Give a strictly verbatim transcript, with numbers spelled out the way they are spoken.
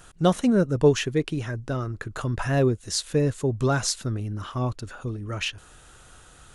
Nothing that the Bolsheviki had done could compare with this fearful blasphemy in the heart of Holy Russia.